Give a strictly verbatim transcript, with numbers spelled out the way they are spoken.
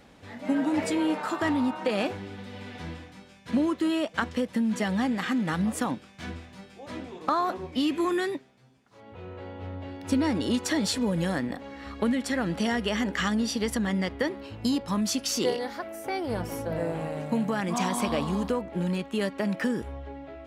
궁금증이 커가는 이때 모두의 앞에 등장한 한 남성. 어, 이분은 지난 이천십오 년 오늘처럼 대학의 한 강의실에서 만났던 이범식 씨. 그때는 학생이었어요. 공부하는 자세가 유독 눈에 띄었던 그.